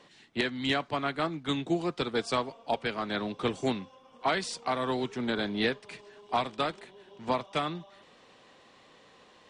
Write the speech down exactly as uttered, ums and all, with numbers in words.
եւ միապանական գնկուղը տրվեցավ ապեղաներուն գլխուն։ Այս արարողություններն յետք Արդակ, Վարդան